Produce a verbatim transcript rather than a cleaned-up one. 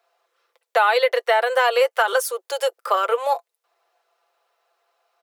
Toilet திறந்தாலே தலை சுத்துது கருமம்.